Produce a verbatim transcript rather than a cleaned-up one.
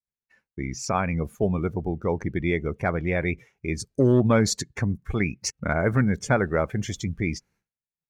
The signing of former Liverpool goalkeeper Diego Cavalieri is almost complete. Uh, over in the Telegraph, interesting piece.